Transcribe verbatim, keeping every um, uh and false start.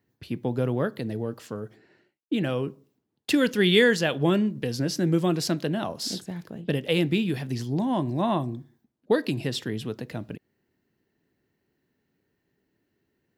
people go to work and they work for, you know, two or three years at one business and then move on to something else. Exactly. But at A and B, you have these long, long working histories with the company.